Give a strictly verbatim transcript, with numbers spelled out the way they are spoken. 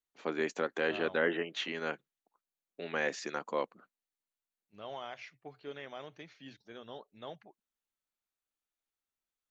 fazer a estratégia não. da Argentina com o Messi na Copa? Não acho, porque o Neymar não tem físico, entendeu? Não, não,